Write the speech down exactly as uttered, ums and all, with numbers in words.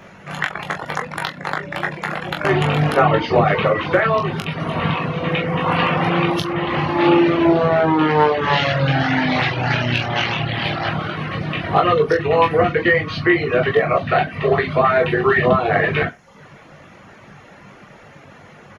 Knowledge flag goes down. Another big long run to gain speed, and again up that forty-five degree line.